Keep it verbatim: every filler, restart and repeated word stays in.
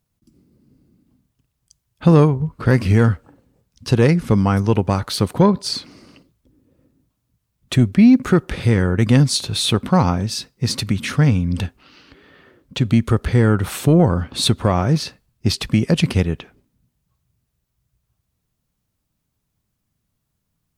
Hello, Craig here. Today from my little box of quotes. To be prepared against surprise is to be trained. To be prepared for surprise is to be educated.